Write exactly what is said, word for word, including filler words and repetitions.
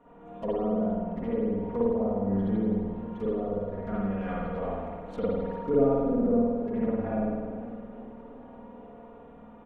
プログラムをdo the accounting as well. So good on the